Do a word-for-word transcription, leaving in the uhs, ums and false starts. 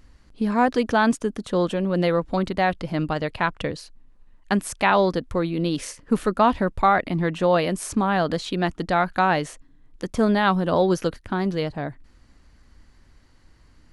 He hardly glanced at the children when they were pointed out to him by their captors, and scowled at poor Eunice, who forgot her part in her joy and smiled as she met the dark eyes that till now had always looked kindly at her.